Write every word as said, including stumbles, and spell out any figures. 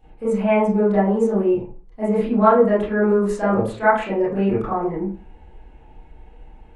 His hands moved uneasily, as if he wanted them to remove some obstruction that weighed upon him.